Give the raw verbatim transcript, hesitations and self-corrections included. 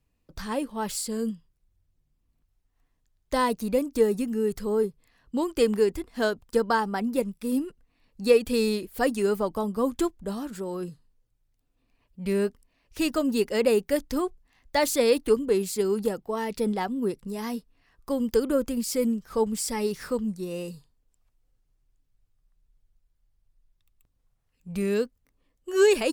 Thái Hoa Sơn. Ta chỉ đến chơi với người thôi, muốn tìm người thích hợp cho ba mảnh danh kiếm. Vậy thì phải dựa vào con gấu trúc đó rồi. Được, khi công việc ở đây kết thúc, ta sẽ chuẩn bị rượu và qua trên Lãm Nguyệt Nhai, cùng Tử Đô tiên sinh không say không về. Được, ngươi hãy